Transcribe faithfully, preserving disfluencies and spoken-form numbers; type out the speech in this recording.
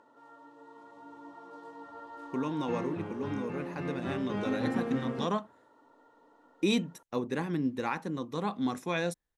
كلهم نوروا لي كلهم نوروا لي لحد ما الاقي النضاره. قالت لك النضاره ايد او دراع من دراعات النضاره مرفوع يا